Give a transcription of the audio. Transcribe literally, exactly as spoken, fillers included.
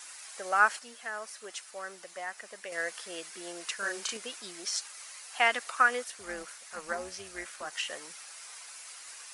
The lofty house which formed the back of the barricade being turned to the east had upon its roof a rosy reflection.